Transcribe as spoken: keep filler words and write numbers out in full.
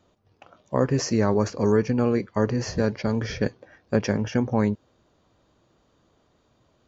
Artesia was originally Artesia Junction, a junction point.